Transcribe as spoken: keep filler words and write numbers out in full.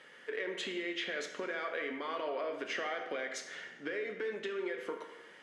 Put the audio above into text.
M T H has put out a model of the triplex. They've been doing it for